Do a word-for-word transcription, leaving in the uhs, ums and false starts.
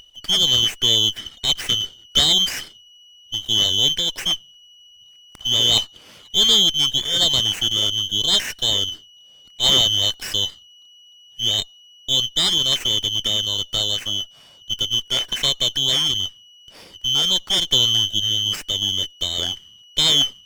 Kirjaimellisesti on ollut ups and downs, niinku ihan lontooksi. Ja, ja on ollut niinku elämäni silleen niinku raskain ajanjakso. Ja on paljon asioita, mitä en ole tällaisia, mitä nyt ehkä saattaa tulla ilmi. Mä en oo kertonut niinku mun ystäville tai, tai